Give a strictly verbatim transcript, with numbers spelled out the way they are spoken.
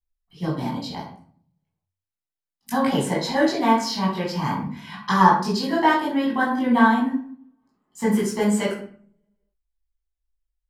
He'll manage it. Okay, so Togenex chapter ten. Uh, did you go back and read one through nine? Since it's been six